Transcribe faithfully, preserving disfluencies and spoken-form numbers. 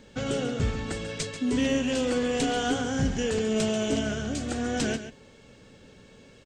मेरो याद